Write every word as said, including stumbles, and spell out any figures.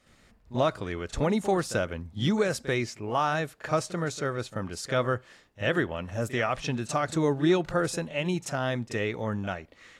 Luckily, with twenty-four seven U S based live customer service from Discover, everyone has the option to talk to a real person anytime, day or night.